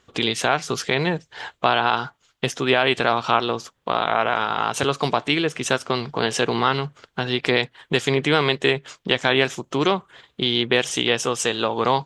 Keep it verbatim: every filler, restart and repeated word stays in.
utilizar sus genes para estudiar y trabajarlos, para hacerlos compatibles quizás con, con el ser humano. Así que definitivamente viajaría al futuro y ver si eso se logró